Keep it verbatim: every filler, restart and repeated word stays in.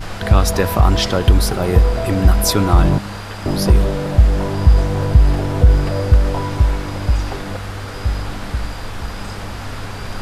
Podcast der Veranstaltungsreihe im Nationalen Museum.